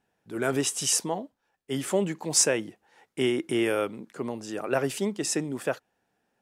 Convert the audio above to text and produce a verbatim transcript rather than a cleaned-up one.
de l'investissement et ils font du conseil. Et, et euh, comment dire, Larry Fink essaie de nous faire